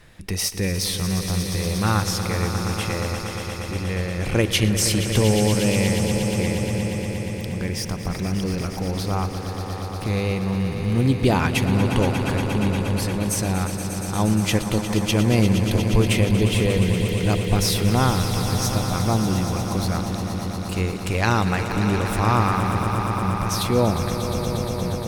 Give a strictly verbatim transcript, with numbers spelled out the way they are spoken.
te stesso, no? Tante maschere, come c'è il recensitore che magari sta parlando della cosa che non, non gli piace, non lo tocca, quindi di conseguenza ha un certo atteggiamento. Poi c'è invece l'appassionato che sta parlando di qualcosa che, che ama e quindi lo fa con passione.